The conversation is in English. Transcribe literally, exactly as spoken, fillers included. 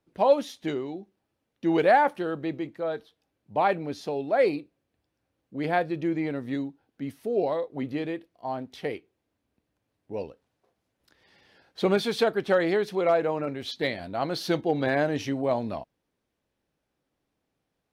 supposed to do it after, because Biden was so late, we had to do the interview before we did it on tape. Roll it. So, Mister Secretary, here's what I don't understand. I'm a simple man, as you well know.